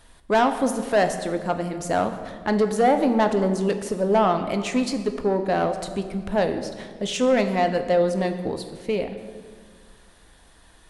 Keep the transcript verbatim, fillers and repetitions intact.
Ralph was the first to recover himself, and observing Madeleine's looks of alarm, entreated the poor girl to be composed, assuring her that there was no cause for fear.